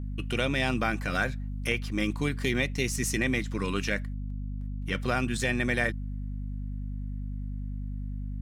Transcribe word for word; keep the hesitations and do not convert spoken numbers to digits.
Tutturamayan bankalar ek menkul kıymet teslisine mecbur olacak. Yapılan düzenlemeler